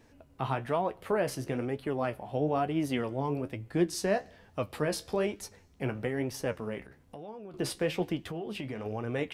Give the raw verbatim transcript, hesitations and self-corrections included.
A hydraulic press is going to make your life a whole lot easier, along with a good set of press plates and a bearing separator. Along with the specialty tools, you're going to want to make